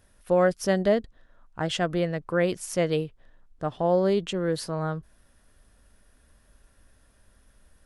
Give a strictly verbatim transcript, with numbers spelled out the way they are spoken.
For it's ended, I shall be in the great city, the holy Jerusalem.